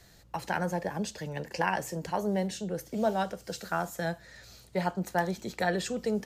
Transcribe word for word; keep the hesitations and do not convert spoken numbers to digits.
auf der anderen Seite anstrengend. Klar, es sind tausend Menschen, du hast immer Leute auf der Straße. Wir hatten zwei richtig geile Shootings